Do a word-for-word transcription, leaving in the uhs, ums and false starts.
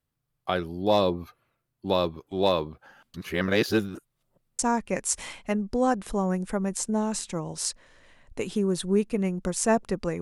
I love, love, love Shaman Ace. Sockets and blood flowing from its nostrils, that he was weakening perceptibly